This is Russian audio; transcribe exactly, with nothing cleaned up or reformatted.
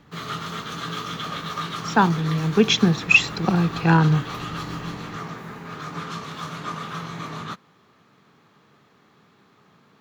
самые необычные существа океана